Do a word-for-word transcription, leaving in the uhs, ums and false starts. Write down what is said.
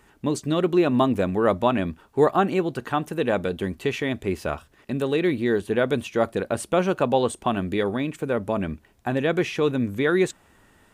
Most notably among them were Rabbanim who were unable to come to the Rebbe during Tishrei and Pesach. In the later years, the Rebbe instructed a special Kabbalas Panim be arranged for the Rabbanim, and the Rebbe showed them various